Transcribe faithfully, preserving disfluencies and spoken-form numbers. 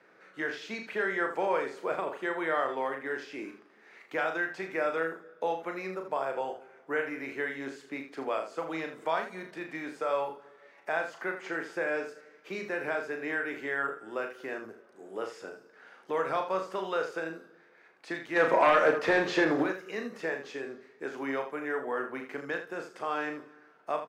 Your sheep hear your voice. Well, here we are, Lord, your sheep, gathered together, opening the Bible, ready to hear you speak to us. So we invite you to do so. As Scripture says, he that has an ear to hear, let him listen. Lord, help us to listen, to give our attention with intention as we open your word. We commit this time up